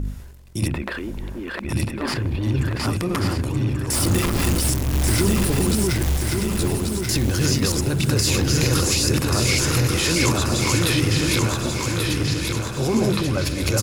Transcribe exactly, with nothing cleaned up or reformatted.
Il est écrit, il était dans cette ville, un peu un ciné. Je vous propose le jeu. C'est une résidence d'habitation quatre chez Centrage et chez Remontons l'avenue